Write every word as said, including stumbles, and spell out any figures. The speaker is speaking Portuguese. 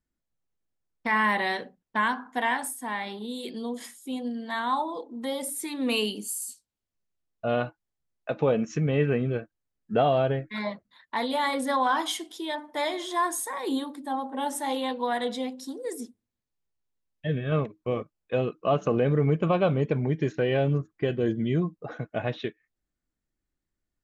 Cara, tá pra sair no final desse mês. Ah, é, pô, é nesse mês ainda. Da hora, hein? É. Aliás, eu acho que até já saiu, que tava pra sair agora, dia quinze. É mesmo, pô. Eu, nossa, eu lembro muito vagamente, é muito isso aí, anos que é dois mil, acho.